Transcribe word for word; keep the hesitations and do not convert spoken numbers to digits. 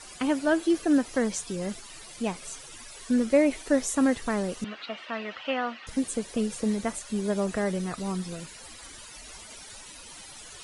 I have loved you from the first, dear. Yes, from the very first summer twilight in which I saw your pale, pensive face in the dusky little garden at Wandsworth.